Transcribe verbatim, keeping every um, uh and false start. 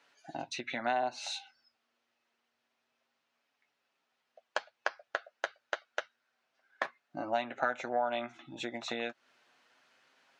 uh, T P M S. And lane departure warning, as you can see it.